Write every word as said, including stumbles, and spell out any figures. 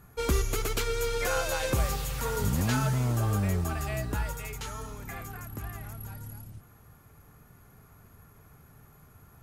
Y'all like what? Cool. And all these hoes, they wanna act like they know.